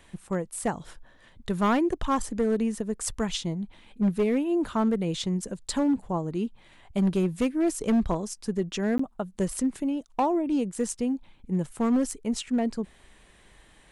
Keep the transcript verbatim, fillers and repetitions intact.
for itself, divine the possibilities of expression in varying combinations of tone quality, and gave vigorous impulse to the germ of the symphony already existing in the formless instrumental